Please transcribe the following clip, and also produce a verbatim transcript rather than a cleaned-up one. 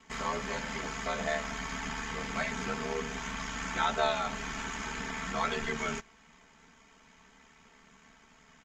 government के ऊपर है, तो मैं ज़रूर ज़्यादा नॉलेजेबल